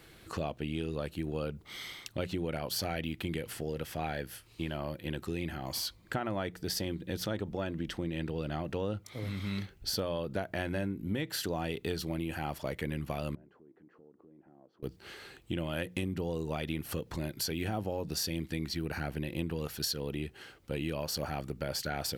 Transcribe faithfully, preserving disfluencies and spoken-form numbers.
clop of you like you would like you would outside. You can get four to five, you know, in a greenhouse. Kind of like the same, it's like a blend between indoor and outdoor. Mm-hmm. So that, and then mixed light is when you have like an environmentally controlled greenhouse with, you know, an indoor lighting footprint. So you have all the same things you would have in an indoor facility, but you also have the best asset